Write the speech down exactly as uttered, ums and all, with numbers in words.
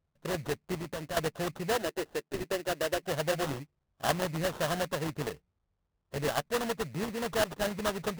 ଯେତିକି ଟଙ୍କା ଦେଖାଉଥିଲେ ମୋତେ ସେତିକି ଟଙ୍କା ଦେବାକୁ ହେବ ବୋଲି ଆମେ ଦୁହେଁ ସହମତ ହୋଇଥିଲେ। ଏବେ ଆପଣ ମୋତେ ଦୁଇ ଦିନ ଚାର୍ଜ କାହିଁକି ମାଗୁଛନ୍ତି?